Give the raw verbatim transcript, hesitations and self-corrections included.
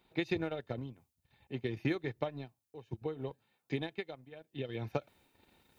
que ese no era el camino y que decidió que España o su pueblo tenían que cambiar y avanzar,